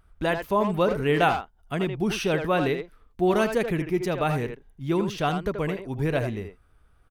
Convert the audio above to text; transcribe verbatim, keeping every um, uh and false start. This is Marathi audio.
प्लॅटफॉर्मवर रेडा आणि बुश शर्टवाले पोराच्या खिडकीच्या बाहेर येऊन शांतपणे उभे राहिले.